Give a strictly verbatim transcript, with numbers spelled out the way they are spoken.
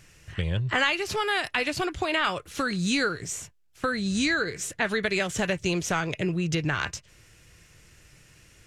man. And I just want to I just want to point out, for years, for years, everybody else had a theme song and we did not.